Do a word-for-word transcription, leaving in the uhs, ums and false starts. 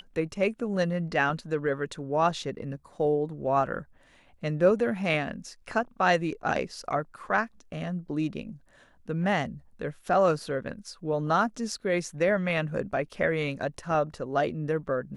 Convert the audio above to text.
they take the linen down to the river to wash it in the cold water. And though their hands, cut by the ice, are cracked and bleeding, the men, their fellow servants, will not disgrace their manhood by carrying a tub to lighten their burden.